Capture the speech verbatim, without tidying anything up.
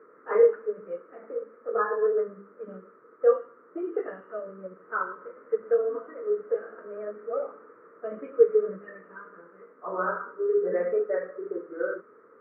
I agree with you. I think a lot of women, you know, don't think about going into politics because so often it was uh, a man's world. But I think we're doing a better job of it. Oh, absolutely. And I think that's because you're